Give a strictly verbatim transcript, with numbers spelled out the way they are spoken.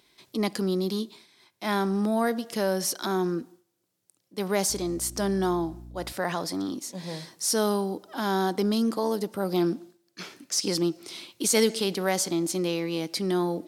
in a community, um, more because um, the residents don't know what fair housing is. Mm-hmm. So uh, the main goal of the program, excuse me, is educate the residents in the area to know